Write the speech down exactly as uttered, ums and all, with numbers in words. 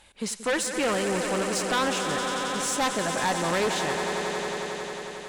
His first feeling was one of astonishment, his second of admiration.